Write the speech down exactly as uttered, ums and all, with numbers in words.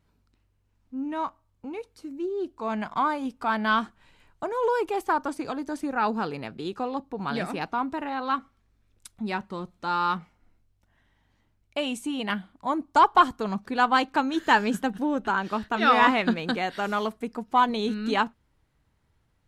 No nyt viikon aikana on ollut oikeastaan tosi, oli tosi rauhallinen viikonloppu. Mä olin Joo. siellä Tampereella ja tota, ei siinä. On tapahtunut kyllä vaikka mitä, mistä puhutaan kohta myöhemminkin, että on ollut pikku paniikkia. Mm.